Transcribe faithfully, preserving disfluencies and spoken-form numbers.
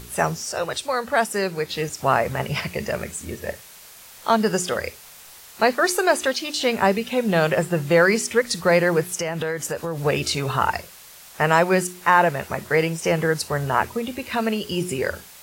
sounds so much more impressive, which is why many academics use it. On to the story. My first semester teaching, I became known as the very strict grader with standards that were way too high. And I was adamant my grading standards were not going to become any easier.